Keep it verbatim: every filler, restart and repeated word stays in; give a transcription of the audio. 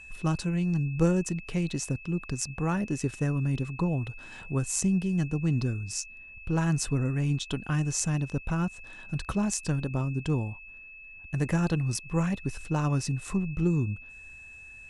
Fluttering, and birds in cages that looked as bright as if they were made of gold were singing at the windows. Plants were arranged on either side of the path and clustered about the door, and the garden was bright with flowers in full bloom.